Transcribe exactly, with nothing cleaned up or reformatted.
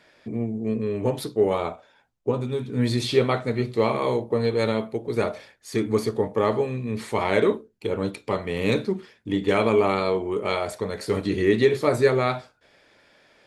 Um, um- um- vamos supor, a, quando não, não existia máquina virtual, quando ele era pouco usado, você, você comprava um, um Firewall, que era um equipamento, ligava lá o- as conexões de rede, e ele fazia lá.